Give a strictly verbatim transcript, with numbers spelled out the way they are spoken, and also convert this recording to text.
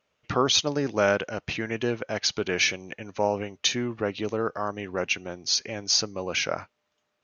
He personally led a punitive expedition involving two regular army regiments and some militia.